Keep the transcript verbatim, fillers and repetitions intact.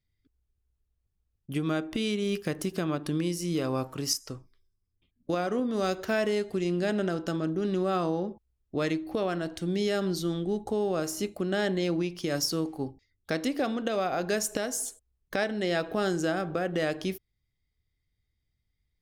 Jumapili katika matumizi ya Wakristo. Warumi wa kale kulingana na utamaduni wao walikuwa wanatumia mzunguko wa siku nane wiki ya soko. Katika muda wa Augustus, karne ya kwanza baada ya kifo